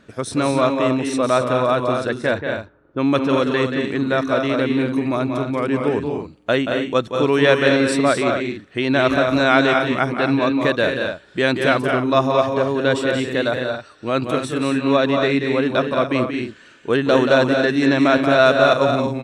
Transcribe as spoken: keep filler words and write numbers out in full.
حسنا وأقيموا الصلاة وآتوا الزكاة ثم توليتم إلا قليلا منكم وأنتم معرضون. أي واذكروا يا بني إسرائيل حين أخذنا عليكم عهدا مؤكدا بأن تعبدوا الله وحده لا شريك له وأن تحسنوا للوالدين وللأقربين وللأولاد الذين مات آباؤهم